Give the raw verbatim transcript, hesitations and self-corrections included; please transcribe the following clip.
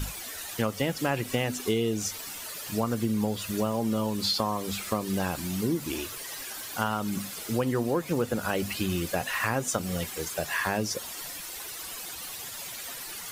you know, Dance Magic Dance is one of the most well-known songs from that movie. Um, when you're working with an I P that has something like this, that has